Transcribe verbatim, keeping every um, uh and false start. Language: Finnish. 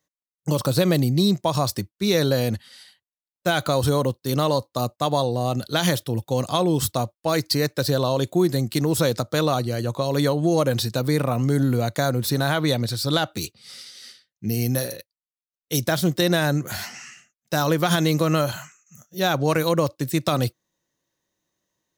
koska se meni niin pahasti pieleen. Tämä kausi jouduttiin aloittaa tavallaan lähestulkoon alusta, paitsi että siellä oli kuitenkin useita pelaajia, joka oli jo vuoden sitä Virran myllyä käynyt siinä häviämisessä läpi. Niin ei tässä nyt enää, tämä oli vähän niin kuin jäävuori odotti Titanic